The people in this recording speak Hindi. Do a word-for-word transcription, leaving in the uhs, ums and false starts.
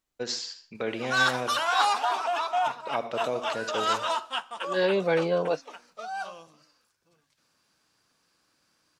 बस बढ़िया है यार। आप बताओ क्या चल रहा है? मैं भी बढ़िया हूँ बस।